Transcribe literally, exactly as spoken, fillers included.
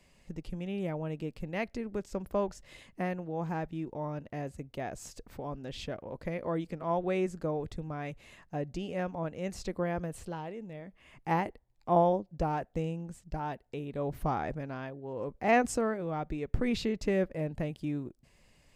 the community. I want to get connected with some folks, and we'll have you on as a guest for on the show. Okay. Or you can always go to my uh, D M on Instagram and slide in there at all dot things dot eight oh five, and I will answer. I'll be appreciative and thank you